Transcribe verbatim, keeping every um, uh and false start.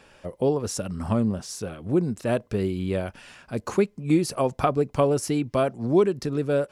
all of a sudden homeless. Uh, wouldn't that be uh, a quick use of public policy, but would it deliver